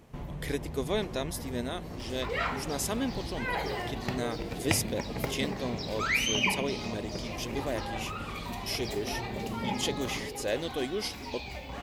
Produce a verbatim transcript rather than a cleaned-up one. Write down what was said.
Krytykowałem tam Stevena, że już na samym początku, kiedy na wyspę odciętą od całej Ameryki przybywa jakiś przybysz i czegoś chce, no to już od